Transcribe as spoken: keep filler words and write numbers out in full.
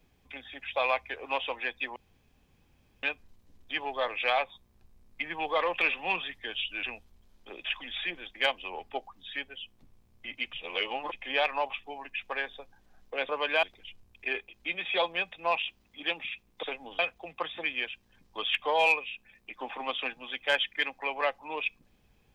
No princípio está lá que o nosso objetivo é divulgar o jazz e divulgar outras músicas desconhecidas, digamos, ou pouco conhecidas, e, e vamos criar novos públicos para essa, para essa trabalhar. Inicialmente nós iremos com parcerias com as escolas e com formações musicais que queiram colaborar connosco.